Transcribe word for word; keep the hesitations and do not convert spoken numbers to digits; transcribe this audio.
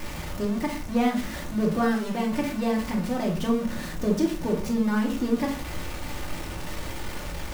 tiếng Khách Giang. Vừa qua, Ủy ban Khách Giang thành phố Đài Trung tổ chức cuộc thi nói tiếng Khách